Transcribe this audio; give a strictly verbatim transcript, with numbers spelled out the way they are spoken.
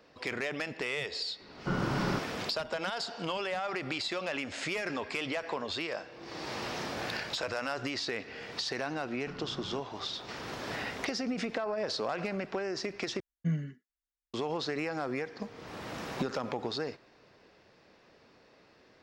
que realmente es. Satanás no le abre visión al infierno que él ya conocía. Satanás dice, serán abiertos sus ojos. ¿Qué significaba eso? ¿Alguien me puede decir qué significaba? ¿Sus ojos serían abiertos? Yo tampoco sé.